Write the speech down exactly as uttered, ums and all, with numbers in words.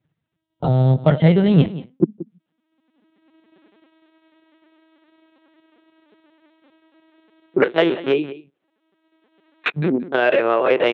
अ, परछाई तो नहीं है? परछाई यही। अरे वाह भाई! थैंक